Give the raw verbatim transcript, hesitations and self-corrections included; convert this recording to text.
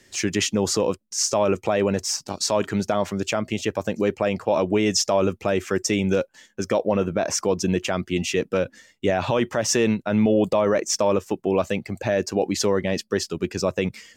traditional sort of style of play when its side comes down from the Championship. I think we're playing quite a weird style of play for a team that has got one of the better squads in the Championship. But yeah, high pressing and more direct style of football, I think, compared to what we saw against Bristol, because I think